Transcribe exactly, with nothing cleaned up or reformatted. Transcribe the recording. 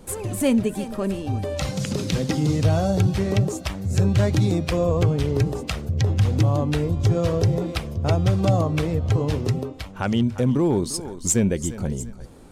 زندگی کنیم. زندگی رنگ است، زندگی بایست، همه ما می جاییم، همه ما می پویم. همین امروز زندگی کنیم.